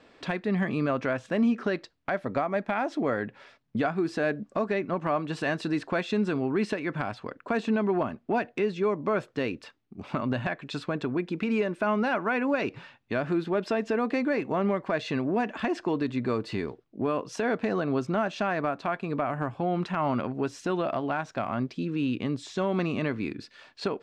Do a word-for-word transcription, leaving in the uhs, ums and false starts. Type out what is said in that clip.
typed in her email address. Then he clicked, I forgot my password. Yahoo said, okay, no problem. Just answer these questions and we'll reset your password. Question number one, what is your birth date? Well, the hacker just went to Wikipedia and found that right away. Yahoo's website said, okay, great. One more question. What high school did you go to? Well, Sarah Palin was not shy about talking about her hometown of Wasilla, Alaska on T V in so many interviews. So